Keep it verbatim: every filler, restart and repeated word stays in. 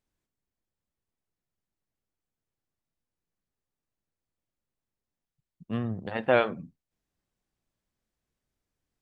امم يعني انت